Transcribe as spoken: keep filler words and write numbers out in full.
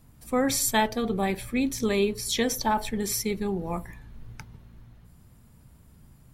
First settled by freed slaves just after the Civil War.